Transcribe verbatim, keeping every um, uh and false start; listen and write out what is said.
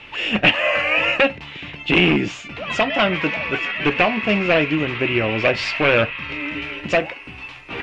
Jeez. Sometimes the, the, the dumb things that I do in videos, I swear, it's like,